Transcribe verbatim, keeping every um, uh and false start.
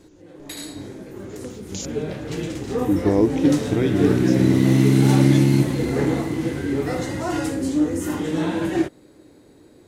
Галкин проезд.